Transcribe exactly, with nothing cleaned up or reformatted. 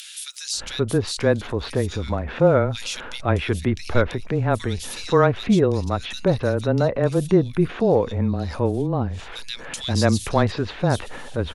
For this dreadful state of my fur, I should be perfectly happy, for I feel much better than I ever did before in my whole life, and am twice as fat as